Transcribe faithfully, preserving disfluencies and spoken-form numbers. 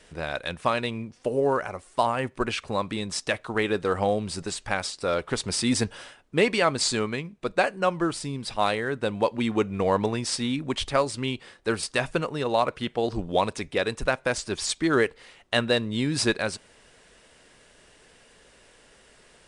that, and finding four out of five British Columbians decorated their homes this past uh, Christmas season. Maybe I'm assuming, but that number seems higher than what we would normally see, which tells me there's definitely a lot of people who wanted to get into that festive spirit and then use it as